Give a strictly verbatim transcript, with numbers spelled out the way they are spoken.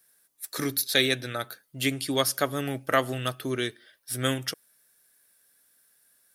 Wkrótce jednak, dzięki łaskawemu prawu natury, zmęczony